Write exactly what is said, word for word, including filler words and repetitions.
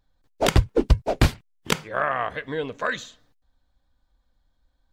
Yeah, hit me in the face.